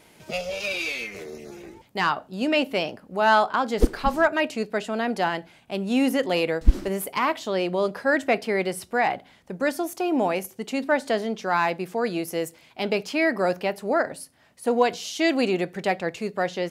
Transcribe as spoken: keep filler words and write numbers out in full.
Now, you may think, well, I'll just cover up my toothbrush when I'm done and use it later, but this actually will encourage bacteria to spread. The bristles stay moist, the toothbrush doesn't dry before uses, and bacteria growth gets worse. So what should we do to protect our toothbrushes